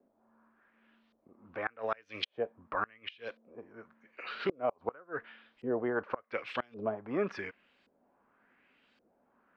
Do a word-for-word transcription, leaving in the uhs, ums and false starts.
vandalizing shit, burning shit, who knows, whatever your weird fucked up friends might be into.